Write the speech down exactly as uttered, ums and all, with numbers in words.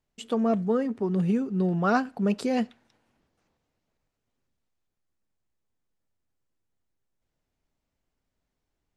de tomar banho, pô, no rio, no mar, como é que é?